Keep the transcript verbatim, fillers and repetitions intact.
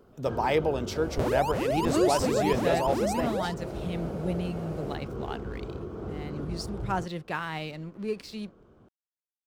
the Bible and church or whatever, and he just blesses you and does all these things. Along the lines of him winning the life lottery, and he was a positive guy, and we actually